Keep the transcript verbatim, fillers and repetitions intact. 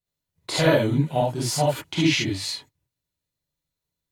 tone of the soft tissues.